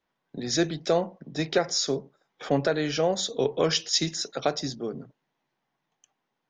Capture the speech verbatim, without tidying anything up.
Les habitants d'Eckartsau font allégeance au Hochstift Ratisbonne.